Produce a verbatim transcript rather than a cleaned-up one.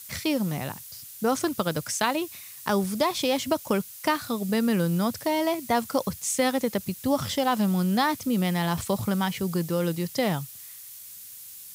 קחיר מאילת. באופן פרדוקסלי, העובדה שיש בה כל כך הרבה מלונות כאלה, דווקא עוצרת את הפיתוח שלה ומונעת ממנה להפוך למשהו גדול עוד יותר.